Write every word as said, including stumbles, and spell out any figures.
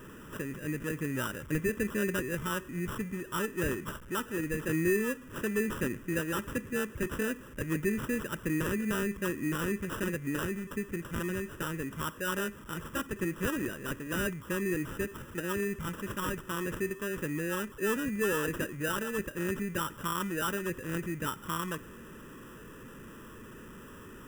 And the drinking water. And if you're concerned about your health, you should be outraged. Luckily, there's a new solution to the Lexapure pitcher that reduces up to ninety-nine point nine percent of ninety-two contaminants found in tap water. Uh, stuff that can kill you, like lead, germ, chips, flaring, pesticides, pharmaceuticals, and more. Order yours at water with andrew dot com, water with andrew dot com.